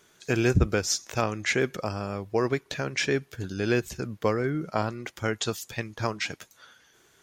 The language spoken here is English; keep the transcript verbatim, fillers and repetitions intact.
Elizabeth Township, uh, Warwick Township, Lilith Borough, and parts of Penn Township.